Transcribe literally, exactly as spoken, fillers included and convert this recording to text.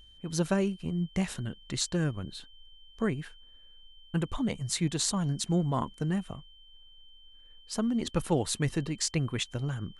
It was a vague, indefinite disturbance, brief, and upon it ensued a silence more marked than ever. Some minutes before Smith had extinguished the lamp,